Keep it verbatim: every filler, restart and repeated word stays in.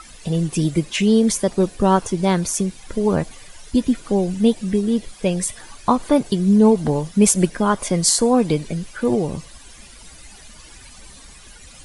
And indeed the dreams that were brought to them seemed poor, pitiful, make-believe things, often ignoble, misbegotten, sordid, and cruel.